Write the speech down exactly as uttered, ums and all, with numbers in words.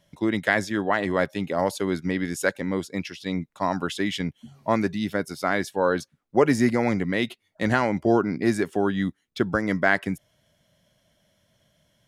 including Kaiser White, who I think also is maybe the second most interesting conversation on the defensive side as far as what is he going to make and how important is it for you to bring him back and